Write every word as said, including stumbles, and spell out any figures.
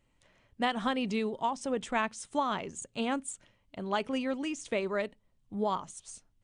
That honeydew also attracts flies, ants, and likely your least favorite, wasps.